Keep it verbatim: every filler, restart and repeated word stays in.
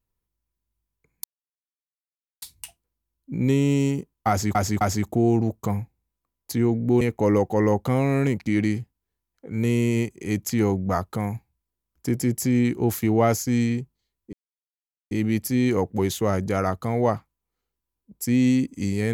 Ní àsìkò ooru kan tí ó gbóná, kọ̀lọ̀kọ̀lọ̀ kan rìn kiri ní etí ọgbà kan títí tí ó fi wá sí ibi tí ọ̀pọ̀ èso àjàrà kan wà tí ìyẹn